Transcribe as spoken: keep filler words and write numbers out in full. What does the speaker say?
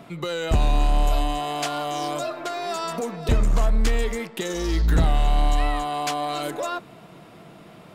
Beat Budem v Amerike i krát